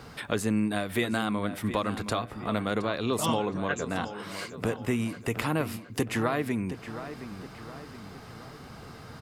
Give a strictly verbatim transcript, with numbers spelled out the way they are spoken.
I was in uh, Vietnam. I went from bottom to top on a motorbike, a little smaller than what I got now. But the, the kind of the driving